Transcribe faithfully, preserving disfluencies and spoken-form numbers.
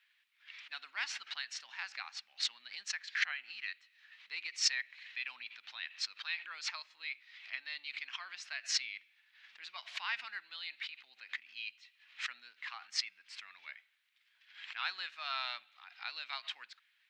Now, the rest of the plant still has gossypol, so when the insects try and eat it, they get sick, they don't eat the plant. So the plant grows healthily, and then you can harvest that seed. There's about five hundred million people that could eat from the cotton seed that's thrown away. Now, I live, uh, I live out towards